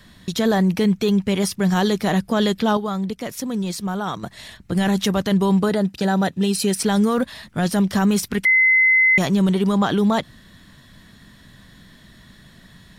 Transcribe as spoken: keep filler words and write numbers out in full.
Di Jalan Genting Peres Berenghala ke arah Kuala Kelawang dekat Semenyih semalam. Pengarah Jabatan Bomba dan Penyelamat Malaysia Selangor, Nur Azam Khamis berkata pihaknya menerima maklumat